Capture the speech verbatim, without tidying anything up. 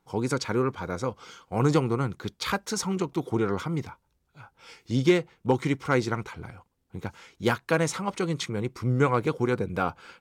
거기서 자료를 받아서 어느 정도는 그 차트 성적도 고려를 합니다. 이게 머큐리 프라이즈랑 달라요. 그러니까 약간의 상업적인 측면이 분명하게 고려된다.